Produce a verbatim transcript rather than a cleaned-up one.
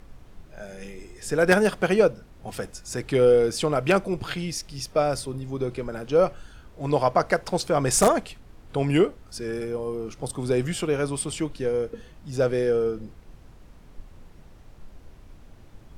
Euh, c'est la dernière période, en fait. C'est que si on a bien compris ce qui se passe au niveau de Hockey Manager, on n'aura pas quatre transferts, mais cinq. Tant mieux. C'est, euh, je pense que vous avez vu sur les réseaux sociaux qu'ils euh, avaient... Euh,